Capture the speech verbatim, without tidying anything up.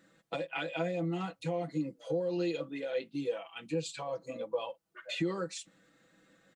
I, I, I am not talking poorly of the idea. I'm just talking about pure